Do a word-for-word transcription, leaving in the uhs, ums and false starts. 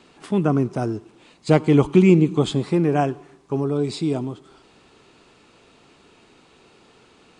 fundamental, ya que los clínicos en general, como lo decíamos,